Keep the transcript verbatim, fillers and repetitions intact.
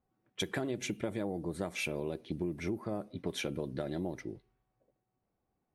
"Czekanie przyprawiało go zawsze o lekki ból brzucha i potrzebę oddania moczu."